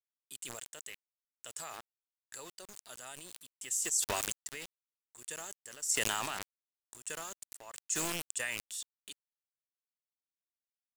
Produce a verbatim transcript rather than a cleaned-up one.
इति वर्तते। तथा गौतम अदानी इत्यस्य स्वामित्वे गुजरात् दलस्य नाम गुजरात् फार्च्यून् जैण्ट्स्